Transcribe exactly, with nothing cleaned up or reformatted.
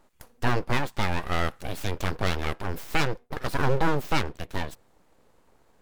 De påstår att i sin kampanj att om femtio, alltså om de femtio tusen